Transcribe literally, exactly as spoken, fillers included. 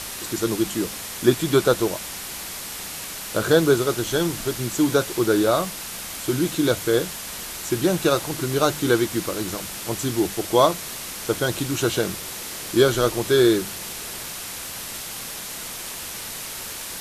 parce que c'est sa nourriture, l'étude de ta Torah. La reine Bezrat Hashem, vous faites une Seudat Odaya, celui qui l'a fait, c'est bien qu'il raconte le miracle qu'il a vécu, par exemple, en Tzibour. Pourquoi? Ça fait un Kiddush Hashem. Hier, j'ai raconté